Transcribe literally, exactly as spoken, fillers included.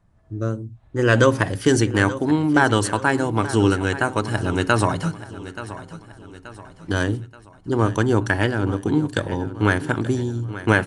Vâng, nên là đâu phải phiên dịch nào cũng ba đầu sáu tay đâu, mặc dù là người ta có thể là người ta giỏi thật. Đấy, nhưng mà có nhiều cái là nó cũng kiểu ngoài phạm vi, ngoài